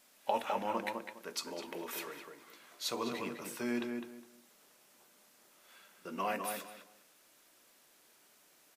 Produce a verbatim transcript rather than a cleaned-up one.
odd harmonic that's a multiple of three. So we're looking at the third, the ninth,